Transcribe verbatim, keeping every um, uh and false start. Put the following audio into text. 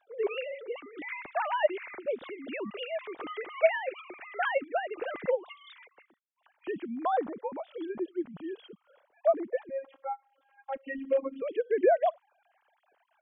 Mais informações a respeito disso podem ter aquele novo de beber.